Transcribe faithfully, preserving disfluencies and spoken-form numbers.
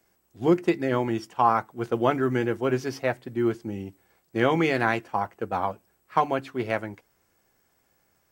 looked at Naomi's talk with the wonderment of, what does this have to do with me? Naomi and I talked about how much we have in common.